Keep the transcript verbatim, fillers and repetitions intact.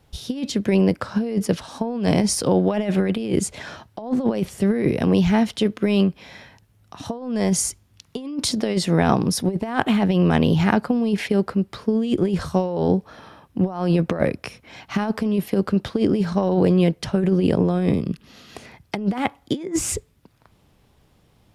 here to bring the codes of wholeness or whatever it is all the way through. And we have to bring wholeness into those realms without having money. How can we feel completely whole while you're broke? How can you feel completely whole when you're totally alone? And that is